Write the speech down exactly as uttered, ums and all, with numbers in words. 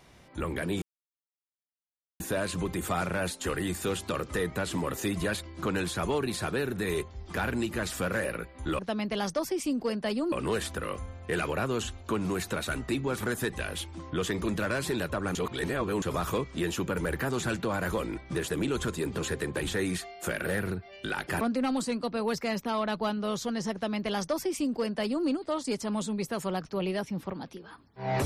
Longanizas, butifarras, chorizos, tortetas, morcillas, con el sabor y saber de Cárnicas Ferrer. Lo Exactamente las doce y cincuenta y uno. Lo nuestro, elaborados con nuestras antiguas recetas. Los encontrarás en la tabla Soclenea o Beunso Bajo y en Supermercados Alto Aragón. Desde mil ochocientos setenta y seis, Ferrer, la carne. Continuamos en COPE Huesca a esta hora cuando son exactamente las doce y cincuenta y un minutos y echamos un vistazo a la actualidad informativa.